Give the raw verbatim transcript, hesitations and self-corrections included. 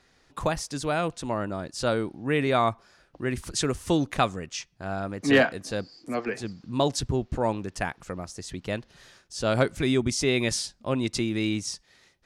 Quest as well tomorrow night. So really are really f- sort of full coverage. Um, it's yeah, a, it's a lovely. It's a multiple pronged attack from us this weekend. So hopefully you'll be seeing us on your T Vs